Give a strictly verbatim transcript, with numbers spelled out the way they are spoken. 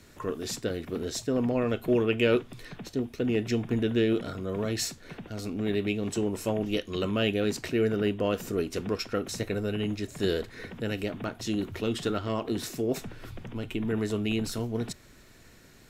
at this stage, but there's still a mile and a quarter to go, still plenty of jumping to do, and the race hasn't really begun to unfold yet. And Lamego is clearing the lead by three to Brushstroke second, and then an Ninja third. Then I get back to close to the Heart, who's fourth, making memories on the inside.